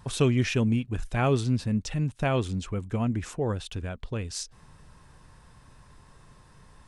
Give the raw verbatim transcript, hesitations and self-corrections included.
Also you shall meet with thousands and ten thousands who have gone before us to that place.